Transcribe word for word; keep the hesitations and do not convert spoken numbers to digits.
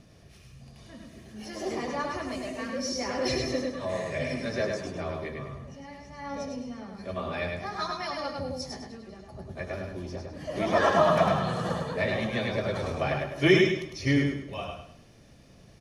就是还是要看每个当下的。OK， 那现在听他 OK 吗？现在现在要听他。要吗？来。他好像没有那个铺陈，就比较困难。来，大家铺一下，铺一下，来酝酿一下这个旁白。Three, two, one.